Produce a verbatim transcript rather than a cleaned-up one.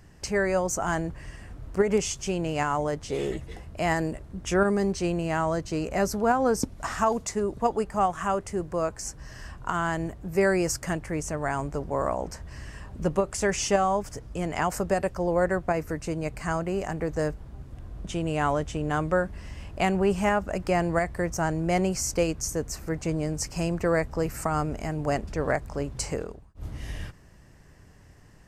Materials on British genealogy and German genealogy, as well as how to, what we call how-to books on various countries around the world. The books are shelved in alphabetical order by Virginia County under the genealogy number, and we have, again, records on many states that Virginians came directly from and went directly to.